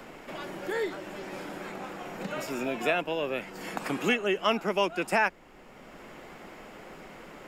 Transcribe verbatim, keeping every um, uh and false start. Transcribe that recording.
This is an example of a completely unprovoked attack.